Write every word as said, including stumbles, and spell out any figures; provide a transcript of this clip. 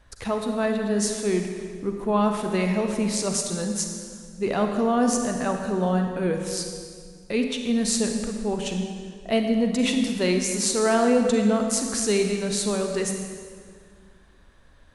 cultivated as food required for their healthy sustenance, the alkalis and alkaline earths, each in a certain proportion, and in addition to these, the cerealia do not succeed in a soil destiny.